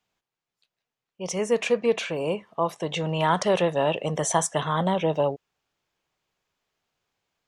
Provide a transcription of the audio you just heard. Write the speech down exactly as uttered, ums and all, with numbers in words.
It is a tributary of the Juniata River in the Susquehanna River.